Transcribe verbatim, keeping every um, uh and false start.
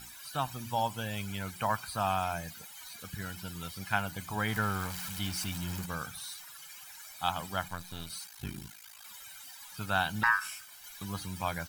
stuff involving, you know, Darkseid appearance in this and kind of the greater D C universe uh, references to to that. And listen, podcast.